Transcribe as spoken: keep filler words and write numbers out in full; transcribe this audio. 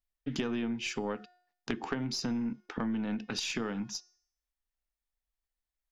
Gilliam Short, The Crimson Permanent Assurance.